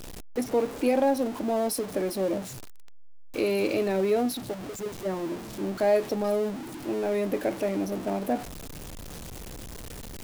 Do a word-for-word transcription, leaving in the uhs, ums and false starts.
Pues por tierra son como dos o tres horas. Eh, en avión supongo que sería uno. Nunca he tomado un, un avión de Cartagena a Santa Marta.